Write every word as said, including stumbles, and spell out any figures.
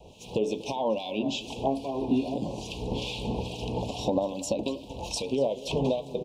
there's a power outage. Yeah. Hold on one second. So here I've turned off the